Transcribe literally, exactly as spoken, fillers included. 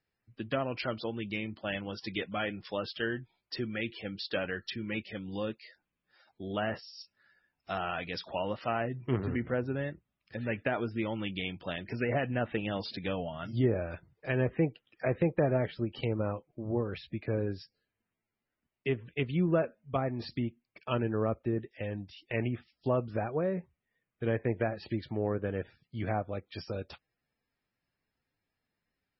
the Donald Trump's only game plan was to get Biden flustered, to make him stutter, to make him look less, uh, I guess, qualified mm-hmm. to be president. And like that was the only game plan because they had nothing else to go on. Yeah, and I think I think that actually came out worse because if if you let Biden speak uninterrupted and and he flubs that way, then I think that speaks more than if you have like just a. T-